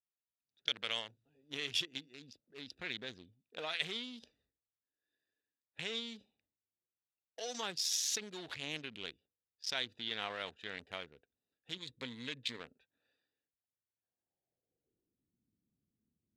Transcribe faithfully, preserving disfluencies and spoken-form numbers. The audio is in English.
He's got a bit on. Yeah, he, he's he's pretty busy. Like he he almost single-handedly saved the N R L during COVID. He was belligerent.